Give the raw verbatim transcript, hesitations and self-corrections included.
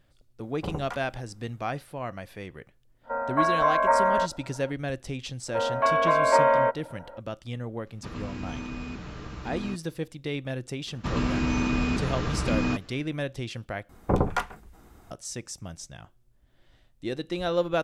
The Waking Up app has been by far my favorite. The reason I like it so much is because every meditation session teaches you something different about the inner workings of your own mind. I use the fifty-day meditation program to help me start my daily meditation practice about six months now. The other thing I love about